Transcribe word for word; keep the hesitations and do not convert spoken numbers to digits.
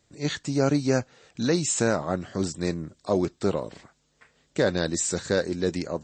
اختيارية ليس عن حزن أو اضطرار. كان للسخاء الذي